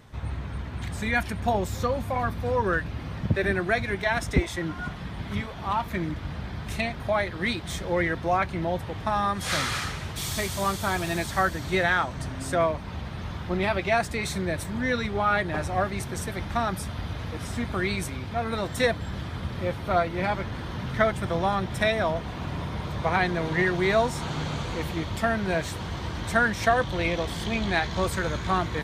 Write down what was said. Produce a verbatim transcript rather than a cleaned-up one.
So you have to pull so far forward that in a regular gas station, you often can't quite reach, or you're blocking multiple pumps and it takes a long time, and then it's hard to get out. So when you have a gas station that's really wide and has R V specific pumps, it's super easy. Another little tip, if uh, you have a coach with a long tail behind the rear wheels, if you turn the turn sharply, it'll swing that closer to the pump if